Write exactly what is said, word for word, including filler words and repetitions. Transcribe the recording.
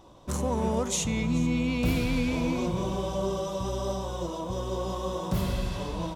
خورشید